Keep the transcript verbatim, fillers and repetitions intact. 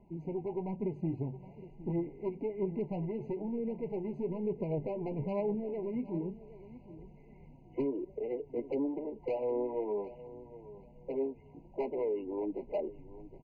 y ser un poco más preciso. Eh, el, que, el que fallece, uno de los que fallece, ¿dónde estaba? ¿Estaba manejaba uno de los vehículos? Sí, eh, este hombre trae tres, cuatro vehículos en total.